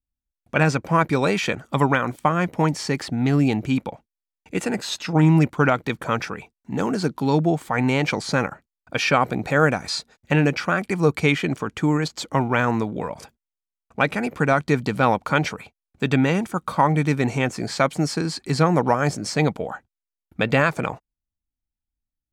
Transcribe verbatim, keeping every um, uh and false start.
but has a population of around five point six million people. It's an extremely productive country, known as a global financial center, a shopping paradise, and an attractive location for tourists around the world. Like any productive developed country, the demand for cognitive-enhancing substances is on the rise in Singapore. Modafinil,